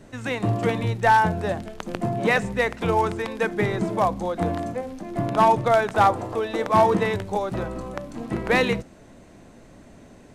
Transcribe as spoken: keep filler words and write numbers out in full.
In Trinidad, yes, they're closing the base for good. Now girls have to live how they could. Well, it's